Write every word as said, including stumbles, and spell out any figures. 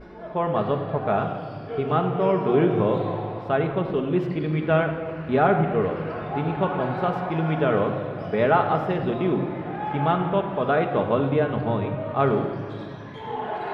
দেশৰ মাজত থকা সীমান্তৰ দৈৰ্ঘ্য চাৰিশ চল্লিছ কিলোমিটাৰ। ইয়াৰ ভিতৰত তিনিশ পঞ্চাছ কিলোমিটাৰত বেৰা আছে যদিও সীমান্তত সদায় টহল দিয়া নহয় আৰু